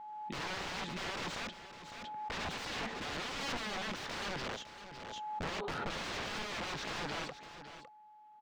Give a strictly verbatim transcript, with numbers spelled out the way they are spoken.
You know what he said? He said,